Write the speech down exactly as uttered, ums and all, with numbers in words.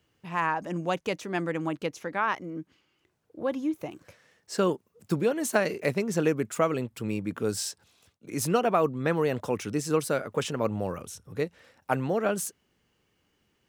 have and what gets remembered and what gets forgotten. What do you think? So, to be honest, I, I think it's a little bit troubling to me because it's not about memory and culture. This is also a question about morals, okay? And morals